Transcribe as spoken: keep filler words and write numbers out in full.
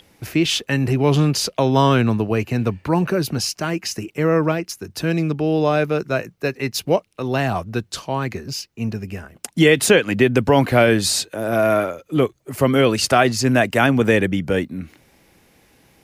Fish, and he wasn't alone on the weekend. The Broncos' mistakes, the error rates, the turning the ball over, that, that it's what allowed the Tigers into the game. Yeah, it certainly did. The Broncos, uh, look, from early stages in that game, were there to be beaten.